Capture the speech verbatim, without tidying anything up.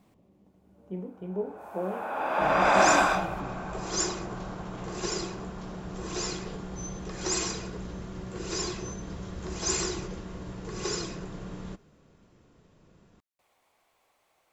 Timbuk, timbuk, boy.